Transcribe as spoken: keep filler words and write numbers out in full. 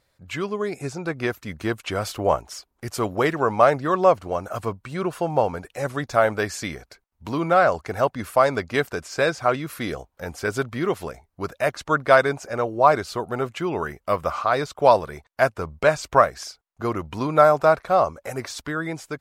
Jewelry isn't a gift you give just once. It's a way to remind your loved one of a beautiful moment every time they see it. Blue Nile can help you find the gift that says how you feel and says it beautifully, with expert guidance and a wide assortment of jewelry of the highest quality at the best price. Go to Blue Nile dot com and experience the